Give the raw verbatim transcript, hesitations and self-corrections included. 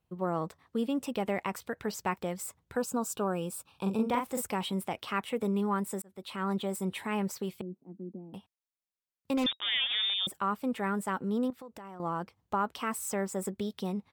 world, weaving together expert perspectives, personal stories, and in-depth discussions that capture the nuances of the challenges and triumphs we face every day. In an often drowns out meaningful dialogue, Bobcast serves as a beacon,